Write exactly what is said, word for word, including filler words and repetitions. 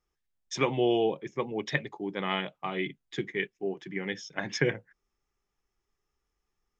it's a lot more it's a lot more technical than I I took it for, to be honest. And uh,